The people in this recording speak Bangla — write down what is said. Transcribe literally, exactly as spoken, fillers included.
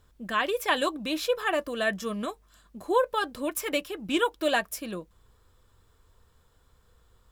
গাড়ি চালক বেশি ভাড়া তোলার জন্য ঘুরপথ ধরছে দেখে বিরক্ত লাগছিল।